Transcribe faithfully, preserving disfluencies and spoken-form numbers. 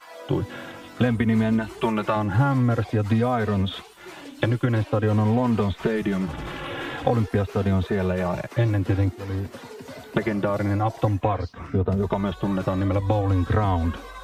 Lempinimenne tunnetaan Hammers ja The Irons, ja nykyinen stadion on London Stadium, Olympiastadion siellä, ja ennen tietenkin oli legendaarinen Upton Park, jota, joka myös tunnetaan nimellä Bowling Ground.